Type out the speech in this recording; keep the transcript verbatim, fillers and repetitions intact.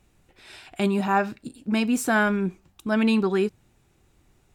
and you have maybe some limiting beliefs,